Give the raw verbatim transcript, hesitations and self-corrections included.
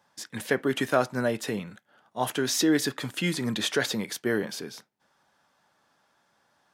in February two thousand eighteen after a series of confusing and distressing experiences.